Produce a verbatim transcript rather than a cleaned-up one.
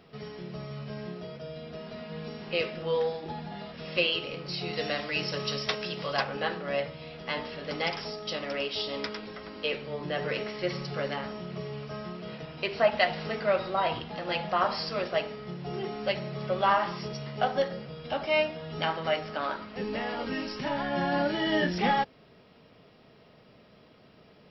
It will fade into the memories of just the people that remember it, and for the next generation, it will never exist for them. It's like that flicker of light, and like Bob's store is like, like the last of the, okay, now the light's gone. And now this time is